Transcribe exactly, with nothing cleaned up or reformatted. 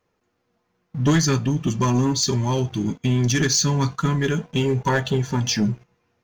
Dois adultos balançam alto em direção à câmera em um parque infantil.